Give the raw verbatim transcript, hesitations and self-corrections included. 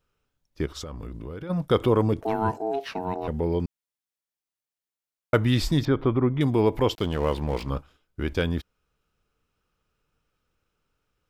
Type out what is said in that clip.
Тех самых дворян, которым от него ничего не было. Объяснить это другим было просто невозможно, ведь они